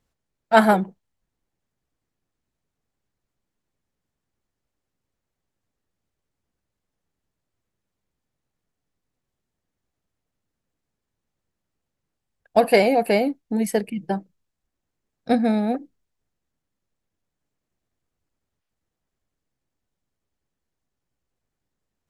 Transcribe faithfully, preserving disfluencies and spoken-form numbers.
Ajá. Ok, ok, muy cerquita. Ujú.